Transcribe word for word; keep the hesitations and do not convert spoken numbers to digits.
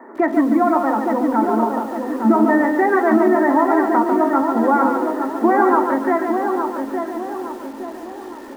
que surgió la Operación Carlota, donde decenas de miles de jóvenes patriotas cubanos fueron a ofrecer